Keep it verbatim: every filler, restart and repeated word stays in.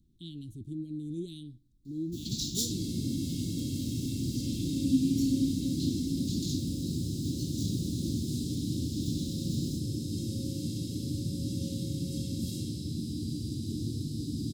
อ่านหนังสือพิมพ์วันนี้หรือยังรู้ไหมเรื่อง